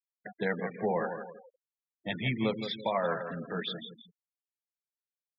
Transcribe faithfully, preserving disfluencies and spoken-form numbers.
there before, and he looks far in person.